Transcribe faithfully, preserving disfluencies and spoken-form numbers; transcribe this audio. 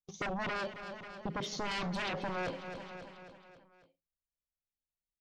seguire i personaggi alla fine